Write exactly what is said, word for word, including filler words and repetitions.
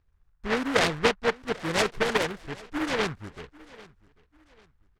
তৈরি আসবাবপত্র কেনার ফলে আমি সত্যিই রোমাঞ্চিত।